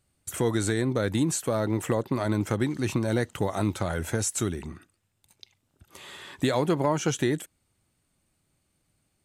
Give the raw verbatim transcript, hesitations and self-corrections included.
vorgesehen, bei Dienstwagenflotten einen verbindlichen Elektroanteil festzulegen. Die Autobranche steht